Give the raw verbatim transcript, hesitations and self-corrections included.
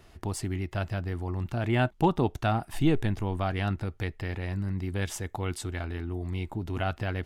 posibilitatea de voluntariat, pot opta fie pentru o variantă pe teren în diverse colțuri ale lumii cu durate ale